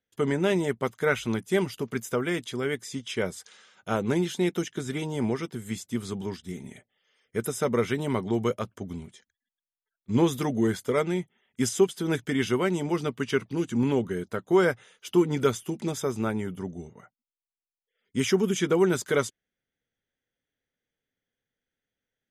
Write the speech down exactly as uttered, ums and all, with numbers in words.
Вспоминание подкрашено тем, что представляет человек сейчас, а нынешняя точка зрения может ввести в заблуждение. Это соображение могло бы отпугнуть. Но, с другой стороны, из собственных переживаний можно почерпнуть многое такое, что недоступно сознанию другого. Еще будучи довольно скороспелым,